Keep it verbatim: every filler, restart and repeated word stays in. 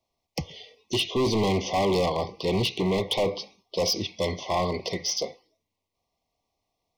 Ich grüße meinen Fahrlehrer, der nicht gemerkt hat, dass ich beim Fahren texte.